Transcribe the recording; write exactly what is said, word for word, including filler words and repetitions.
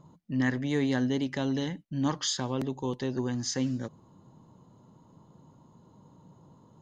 Nerbioi alderik alde, nork zabalduko ote duen zein dauden.